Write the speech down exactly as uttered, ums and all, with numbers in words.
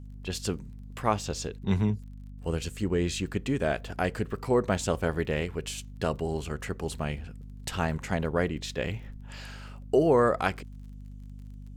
just to process it. Mm-hmm. Well, there's a few ways you could do that. I could record myself every day, which doubles or triples my time trying to write each day. Or I could